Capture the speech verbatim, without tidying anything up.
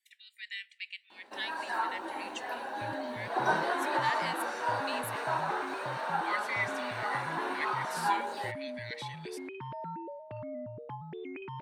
for them to make it more timely for them to reach work. So that is amazing. Our series together, like it's so great. I've actually listened.